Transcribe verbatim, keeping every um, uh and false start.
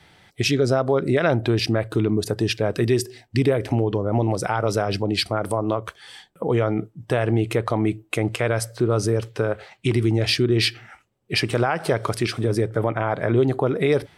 És igazából jelentős megkülönböztetés lehet. Egyrészt direkt módon, mert mondom, az árazásban is már vannak olyan termékek, amiken keresztül azért érvényesül, és, és hogyha látják azt is, hogy azért van ár előny, akkor ért,